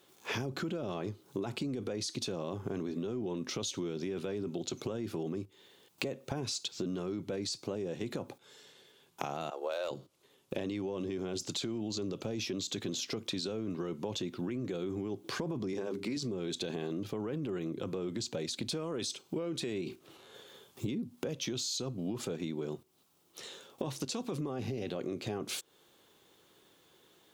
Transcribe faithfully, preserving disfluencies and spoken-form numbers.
How could I, lacking a bass guitar and with no one trustworthy available to play for me, get past the no bass player hiccup? Ah, well, anyone who has the tools and the patience to construct his own robotic Ringo will probably have gizmos to hand for rendering a bogus bass guitarist, won't he? You bet your subwoofer he will. Off the top of my head I can count